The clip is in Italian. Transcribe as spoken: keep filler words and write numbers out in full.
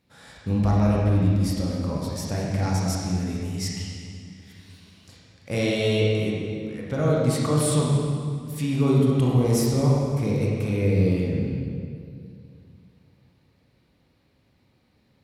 Non parlare più di pistole e cose, stai in casa a scrivere i dischi. E, però il discorso figo di tutto questo che è che